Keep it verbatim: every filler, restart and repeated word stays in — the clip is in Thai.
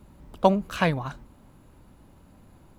ต้องใครวะ